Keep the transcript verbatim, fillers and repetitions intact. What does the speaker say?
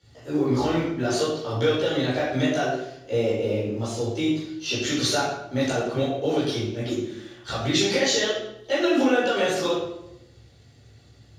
הם יכולים לעשות הרבה יותר מלהקת מטל מסורתית שפשוט עושה מטל כמו אוברקיל נגיד. עכשיו בלי שום קשר, הם גנבו להם את המייסרות.